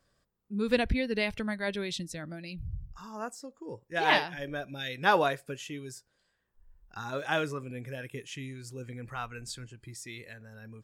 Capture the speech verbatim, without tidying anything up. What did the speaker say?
moving up here the day after my graduation ceremony. Oh, that's so cool. Yeah, yeah. I, I met my now wife, but she was, uh, I was living in Connecticut. She was living in Providence, doing P C, and then I moved